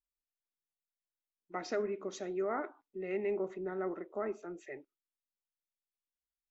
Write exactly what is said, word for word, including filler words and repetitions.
Basauriko saioa lehenengo finalaurrekoa izan zen.